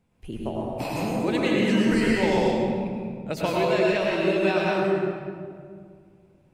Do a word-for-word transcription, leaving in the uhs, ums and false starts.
People. What do you mean, you people? That's why we let Kelly live out here.